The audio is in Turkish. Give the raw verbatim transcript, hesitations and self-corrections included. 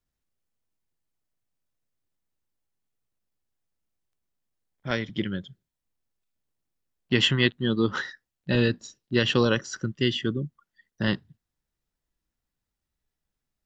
Hayır, girmedim. Yaşım yetmiyordu. Evet, yaş olarak sıkıntı yaşıyordum. Yani